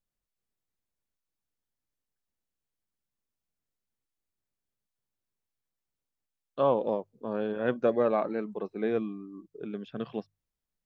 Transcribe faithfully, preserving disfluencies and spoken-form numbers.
اه اه آه، هيبدأ بقى العقلية البرازيلية اللي مش هنخلص.